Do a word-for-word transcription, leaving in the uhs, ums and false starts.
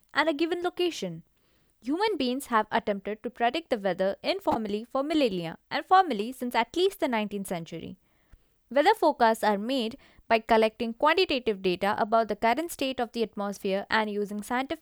and a given location. Human beings have attempted to predict the weather informally for millennia and formally since at least the nineteenth century. Weather forecasts are made by collecting quantitative data about the current state of the atmosphere and using scientific